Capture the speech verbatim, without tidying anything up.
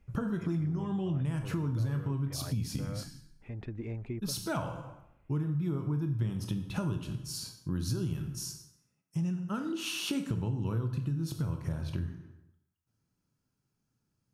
A perfectly normal, natural example of its species. Hinted the innkeeper. The spell would imbue it with advanced intelligence, resilience, and an unshakable loyalty to the spellcaster.